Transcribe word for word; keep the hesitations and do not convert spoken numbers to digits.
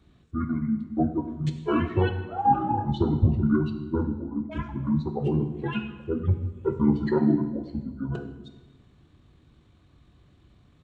a ella eh, esa responsabilidad central de poder comprender esa campaña con la necesaria, hacerse cargo del pozo que tiene.